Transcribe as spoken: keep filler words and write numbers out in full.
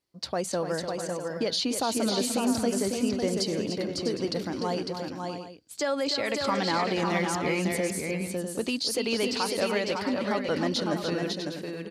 twice over, twice over. Yet she saw some of the same places he'd been to in a completely different light. Still, they shared a commonality in their experiences. With each city they talked over, they couldn't help but mention the food.